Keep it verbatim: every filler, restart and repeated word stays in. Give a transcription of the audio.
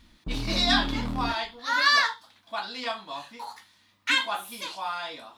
เฮียพี่ควายกูไม่ได้แบบขวัญเลียมเหรอพี่พี่ขวัญขี่ควายเหรอ